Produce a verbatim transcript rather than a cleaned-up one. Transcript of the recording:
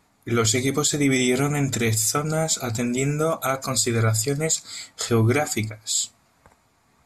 Los equipos se dividieron en tres zonas atendiendo a consideraciones geográficas.